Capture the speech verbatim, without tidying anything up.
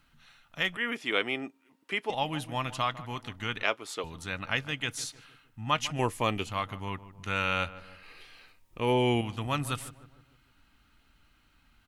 I agree with you. I mean, people always want to talk about the good episodes, and I think it's much more fun to talk about the, oh, the ones that... F-